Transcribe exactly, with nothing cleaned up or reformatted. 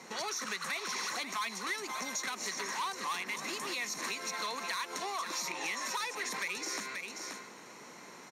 Awesome adventures and find really cool stuff to do online at P B S Kids Go dot org. See you in cyberspace. Space.